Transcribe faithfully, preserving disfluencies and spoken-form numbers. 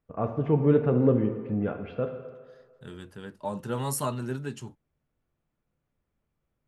Aslında çok böyle tadında bir film yapmışlar. Evet, evet. Antrenman sahneleri de çok